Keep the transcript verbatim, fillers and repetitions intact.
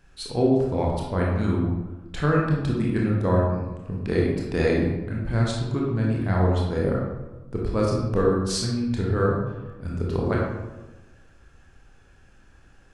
His old thoughts by new turned into the inner garden from day to day, and passed a good many hours there, the pleasant birds singing to her, and the delight